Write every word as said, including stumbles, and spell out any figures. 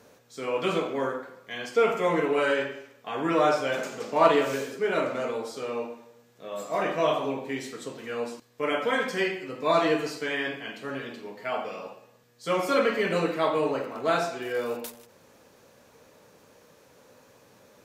So it doesn't work, and instead of throwing it away, I realized that the body of it is made out of metal, so uh, I already cut off a little piece for something else. But I plan to take the body of this fan and turn it into a cowbell. So instead of making another cowbell like my last video,